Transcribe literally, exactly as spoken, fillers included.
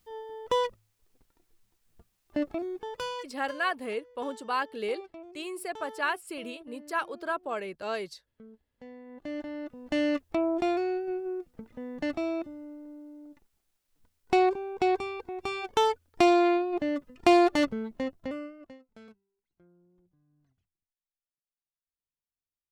झरना धरि पहुँचबाक लेल तीन सए पचास सीढ़ी नीचा उतरय पड़ैत अछि।